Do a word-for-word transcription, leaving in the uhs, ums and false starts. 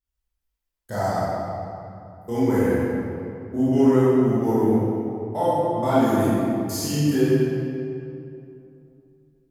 ka o nwere ugboro ugboro ọ gbalịrị si ike